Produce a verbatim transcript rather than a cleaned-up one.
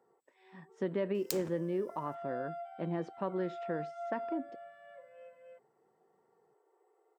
So Debbie is a new author and has published her second